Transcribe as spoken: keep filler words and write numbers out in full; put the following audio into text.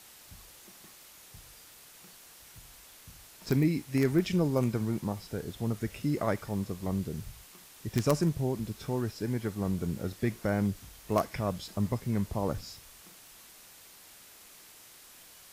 To me, the original London Routemaster is one of the key icons of London. It is as important to tourists' image of London as Big Ben, Black Cabs and Buckingham Palace.